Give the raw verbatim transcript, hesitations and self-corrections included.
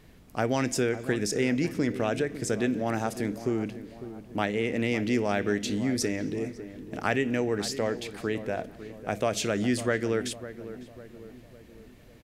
I wanted to create this A M D clean project because I didn't want to have to include my a an A M D library to use A M D. And I didn't know where to start to create that. I thought, should I use regular